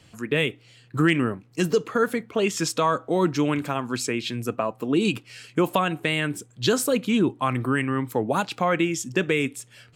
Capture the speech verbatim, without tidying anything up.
every day. Green Room is the perfect place to start or join conversations about the league. You'll find fans just like you on Green Room for watch parties, debates,